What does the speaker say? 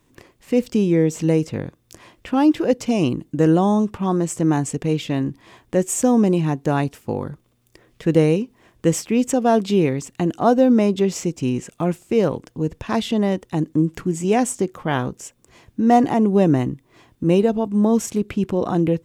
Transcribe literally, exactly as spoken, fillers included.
Fifty years later, trying to attain the long-promised emancipation that so many had died for. Today, the streets of Algiers and other major cities are filled with passionate and enthusiastic crowds, men and women, made up of mostly people under